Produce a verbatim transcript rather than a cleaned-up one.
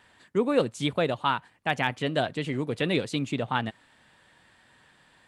如果有机会的话，大家真的就是如果真的有兴趣的话呢，